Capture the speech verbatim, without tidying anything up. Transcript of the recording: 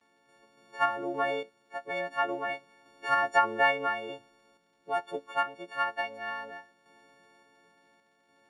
หารู้ไหมสักแน่หารู้ไหมหาจำได้ไหมว่าทุกครั้งที่ข้าแต่งงาน